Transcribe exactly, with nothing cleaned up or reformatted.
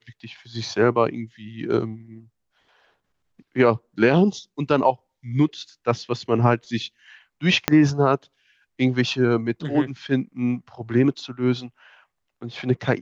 wirklich für sich selber irgendwie ähm, ja, lernt und dann auch nutzt, das, was man halt sich durchgelesen hat, irgendwelche Methoden mhm. finden, Probleme zu lösen. Und ich finde, K